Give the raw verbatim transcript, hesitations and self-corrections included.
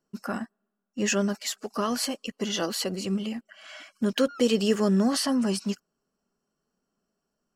Ежонок испугался и прижался к земле, но тут перед его носом возник